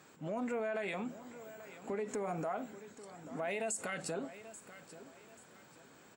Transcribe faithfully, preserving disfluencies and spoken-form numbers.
மூன்று வேளையும் குடித்து வந்தால் வைரஸ் காய்ச்சல்